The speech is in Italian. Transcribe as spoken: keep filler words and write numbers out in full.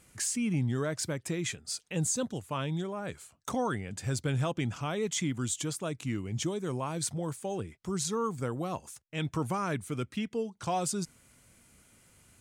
exceeding your expectations, and simplifying your life. Corient has been helping high achievers just like you enjoy their lives more fully, preserve their wealth, and provide for the people, causes,